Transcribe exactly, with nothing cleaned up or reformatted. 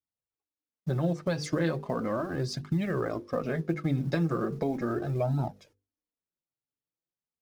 The Northwest Rail Corridor is a commuter rail project between Denver, Boulder, and Longmont.